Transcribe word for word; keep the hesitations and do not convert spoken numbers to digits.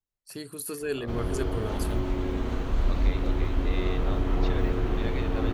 Sí, justo es de lenguajes de programación. Ok, ok, eh, no, chévere. Mira que yo también